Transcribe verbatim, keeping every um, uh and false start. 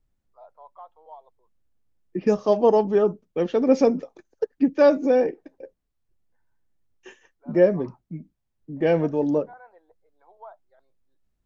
لا توقعت هو على طول. يا خبر ابيض، انا مش قادر اصدق. جبتها ازاي؟ لا لا جامد. صح. هي جامد تحس ان والله. فعلا اللي اللي هو يعني